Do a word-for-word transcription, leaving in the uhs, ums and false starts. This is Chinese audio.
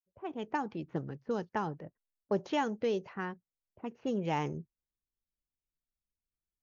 太太到底怎么做到的？我这样对她，她竟然